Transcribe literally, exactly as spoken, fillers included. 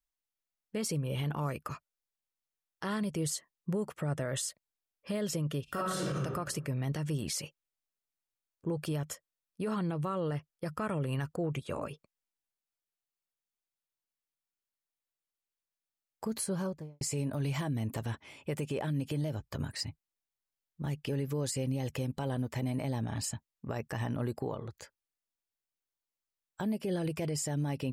Vesimiehen aika. Äänitys Book Brothers, Helsinki kaksituhattakaksikymmentäviisi. Lukijat Johanna Valle ja Karoliina Kudjoi. Kutsu hautajaisiin oli hämmentävä ja teki Annikin levottomaksi. Maikki oli vuosien jälkeen palannut hänen elämäänsä, vaikka hän oli kuollut. Annikilla oli kädessään Maikin